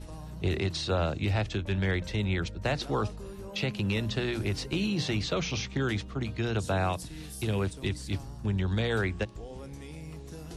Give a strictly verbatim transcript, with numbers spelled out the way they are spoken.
It, it's uh, you have to have been married ten years, but that's worth checking into. It's easy. Social Security is pretty good about, you know, if, if, if when you're married, that